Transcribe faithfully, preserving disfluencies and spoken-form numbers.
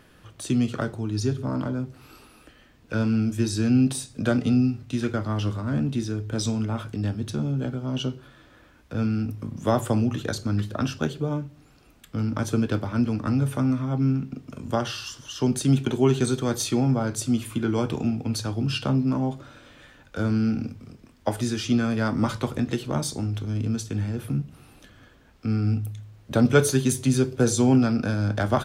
ziemlich alkoholisiert waren alle. Ähm, wir sind dann in diese Garage rein. Diese Person lag in der Mitte der Garage, ähm, war vermutlich erstmal nicht ansprechbar. Ähm, als wir mit der Behandlung angefangen haben, war schon eine ziemlich bedrohliche Situation, weil ziemlich viele Leute um uns herum standen auch. Ähm, auf diese Schiene, ja, macht doch endlich was und äh, ihr müsst ihnen helfen. Ähm, dann plötzlich ist diese Person dann äh, erwacht.